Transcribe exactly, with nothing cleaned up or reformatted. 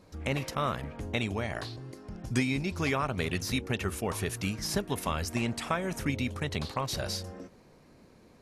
anytime, anywhere. The uniquely automated Z Printer four fifty simplifies the entire three D printing process.